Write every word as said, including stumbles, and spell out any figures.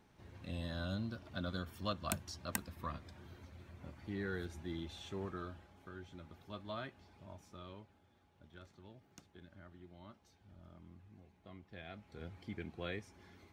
and another floodlight up at the front. Up here is the shorter version of the floodlight, also adjustable. Spin it however you want. Um, little thumb tab to keep in place.